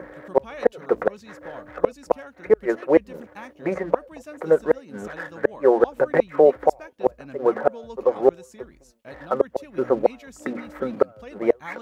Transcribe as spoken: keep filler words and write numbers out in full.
The proprietor of Rosie's bar. Rosie's character, portrayed by different actors, represents the civilian side of the war, offering a unique perspective and a memorable lookout for the series. At number two, we have Major Sidney Freeman, played by Alex